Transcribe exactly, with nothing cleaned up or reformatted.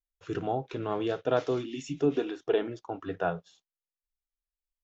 afirmó que no había trato ilícito de los premios completados.